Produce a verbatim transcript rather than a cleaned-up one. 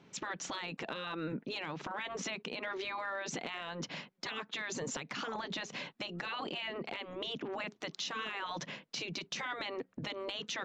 experts like, um, you know, forensic interviewers and doctors and psychologists. They go in and meet with the child to determine the nature